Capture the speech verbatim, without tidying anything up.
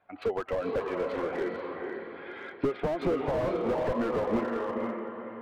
and so overturned by Jesus. The response will come from your government.